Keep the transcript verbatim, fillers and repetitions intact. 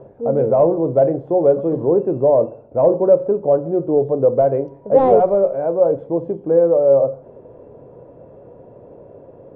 Mm. I mean, Rahul was batting so well, so if Rohit is gone, Rahul could have still continued to open the batting. Right. And you have a have an explosive player. Uh,